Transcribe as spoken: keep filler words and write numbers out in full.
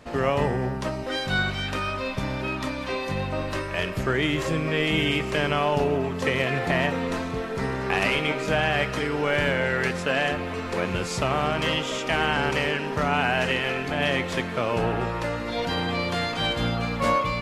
grow, and freezing neath an old tin hat ain't exactly where it's at when the sun is shining bright in Mexico.